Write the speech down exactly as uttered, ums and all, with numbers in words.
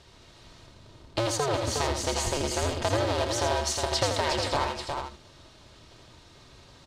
In some episodes this season, the movie observes two days right.